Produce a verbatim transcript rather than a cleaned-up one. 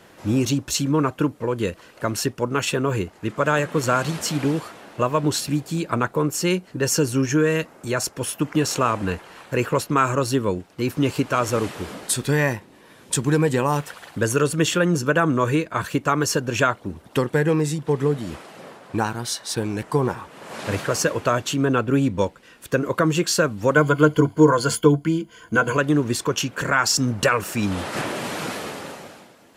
Míří přímo na trup lodě, kam si pod naše nohy. Vypadá jako zářící duch, hlava mu svítí a na konci, kde se zužuje, jas postupně slábne. Rychlost má hrozivou. Dave mě chytá za ruku. Co to je? Co budeme dělat? Bez rozmyšlení zvedám nohy a chytáme se držáků. Torpédo mizí pod lodí. Náraz se nekoná. Rychle se otáčíme na druhý bok. V ten okamžik se voda vedle trupu rozestoupí, nad hladinu vyskočí krásný delfín.